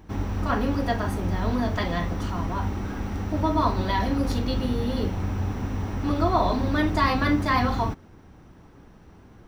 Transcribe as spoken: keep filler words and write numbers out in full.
ก่อนที่มึงจะตัดสินใจว่ามึงจะแต่งงานกับเขาอะกูก็บอกมึงแล้วให้มึงคิดดีๆมึงก็บอกว่ามึงมั่นใจมั่นใจว่าเขา